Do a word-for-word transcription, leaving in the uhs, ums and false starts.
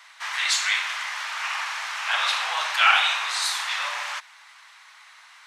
pastry. I was more a guy who was, you know,